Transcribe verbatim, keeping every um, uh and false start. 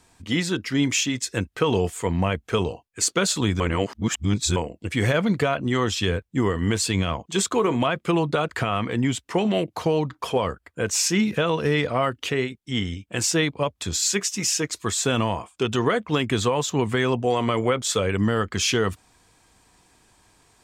Giza Dream Sheets and Pillow from MyPillow, especially the no. If you haven't gotten yours yet, you are missing out. Just go to my pillow dot com and use promo code Clark, that's C L A R K E, and save up to sixty-six percent off. The direct link is also available on my website, America's Sheriff.